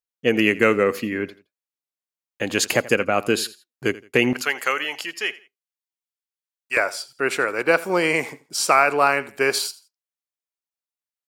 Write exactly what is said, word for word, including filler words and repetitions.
in the Ogogo feud and just kept it about this the thing between Cody and Q T. Yes, for sure. They definitely sidelined this